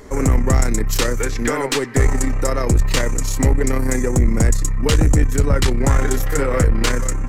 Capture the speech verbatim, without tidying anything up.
When I'm riding the traffic, gun up with dick cause he thought I was capping. Smoking on him, yeah, we match it. What if it just like a wine, just feel like magic.